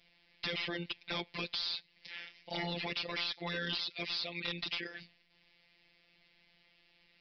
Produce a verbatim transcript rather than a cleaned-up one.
different outputs, all of which are squares of some integer.